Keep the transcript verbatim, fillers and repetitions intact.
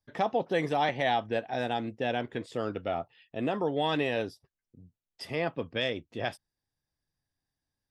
A couple things I have that, that I'm that I'm concerned about. And number one is Tampa Bay. Yes.